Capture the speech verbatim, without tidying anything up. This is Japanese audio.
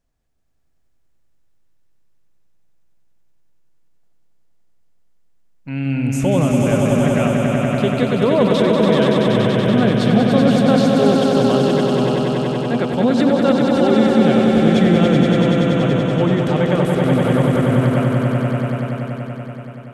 うん、そうなんだよ。なんか、結局どの場所行ってもやることで、今まで地元の人たちとちょっと混じると、なんかこの地元だとこういうふうな風習があるんだよ。あるいはこういう食べ方するんだよとか、なんか